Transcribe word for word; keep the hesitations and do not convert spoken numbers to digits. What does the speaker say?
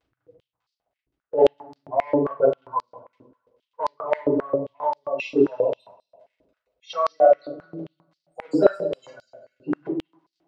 شاید فرصت